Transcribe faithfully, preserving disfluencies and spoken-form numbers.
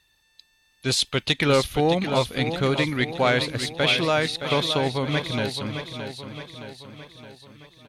This particular this form particular of form encoding of requires a specialized crossover mechanism.